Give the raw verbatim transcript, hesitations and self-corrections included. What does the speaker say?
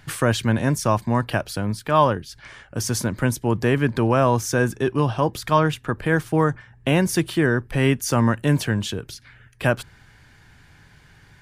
freshman and sophomore capstone scholars. Assistant Principal David Dowell says it will help scholars prepare for and secure paid summer internships. Cap-